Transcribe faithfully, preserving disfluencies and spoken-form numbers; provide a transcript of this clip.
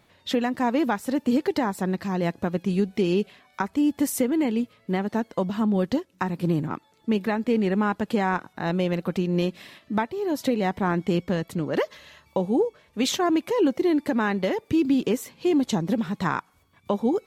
ශ්‍රී ලංකාවේ වසර තිහකට ආසන්න කාලයක් පැවති යුද්ධයේ අතීත සෙවණැලි නැවතත් ඔබ හමුවට අරගෙන එනවා. මේ ග්‍රන්ථයේ නිර්මාපකයා මේ වෙනකොට ඉන්නේ බටහිර ඕස්ට්‍රේලියා ප්‍රාන්තයේ පර්ත් නුවර. ඔහු විශ්‍රාමික ලුතිනන්ට් කමාන්ඩර් පී බී එස් හේමචන්ද්‍ර මහතා. ඔහු